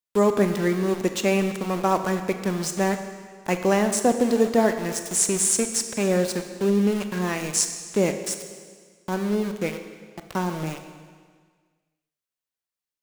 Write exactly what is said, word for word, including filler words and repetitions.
Groping to remove the chain from about my victim's neck, I glanced up into the darkness to see six pairs of gleaming eyes fixed, unwinking, upon me.